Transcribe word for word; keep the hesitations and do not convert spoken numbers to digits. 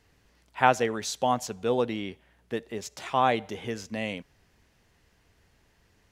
has a responsibility that is tied to his name.